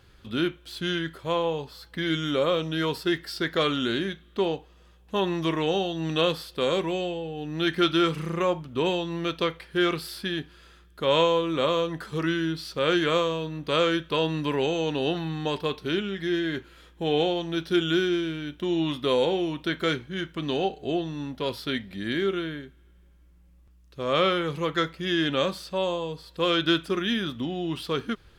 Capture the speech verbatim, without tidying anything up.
Dipsychas, Gylanios, Ixekalito, Andron, Nastaron, Nikedyrabdon, Metakirsi, Kalan, Krysayan, Taitandron, Omatatilgi, Onitilitus, Dauteka, Hypno, Ontasegiri. Tai ragakinas has, tai detris dusa hyp.